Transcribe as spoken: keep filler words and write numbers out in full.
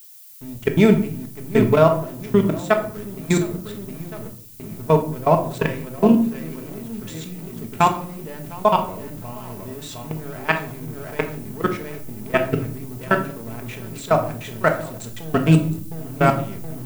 community is well and truly celebrate the Eucharist. The Pope would also say, only is perceived, accompanied, and followed by this inner attitude of faith and worship, yet the liturgical action itself expresses its meaning value.